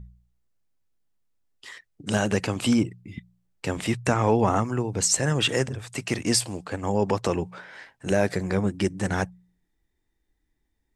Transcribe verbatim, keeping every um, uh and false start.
لا ده كان فيه، كان فيه بتاع هو عامله، بس انا مش قادر افتكر اسمه، كان هو بطله. لا كان جامد جدا.